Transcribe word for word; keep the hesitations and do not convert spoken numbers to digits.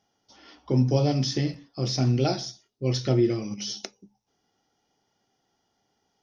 Com poden ser els senglars o els cabirols.